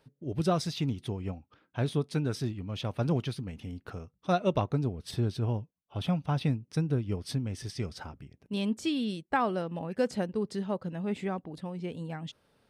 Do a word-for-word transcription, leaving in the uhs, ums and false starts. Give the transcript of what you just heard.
我不知道是心理作用还是说真的是有没有效，反正我就是每天一颗。后来二宝跟着我吃了之后，好像发现真的有吃没吃是有差别的。年纪到了某一个程度之后，可能会需要补充一些营养。